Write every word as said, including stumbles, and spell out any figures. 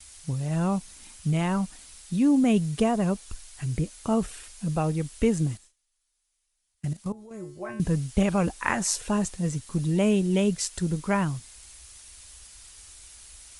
Well, now you may get up and be off about your business. And away went the devil as fast as he could lay legs to the ground.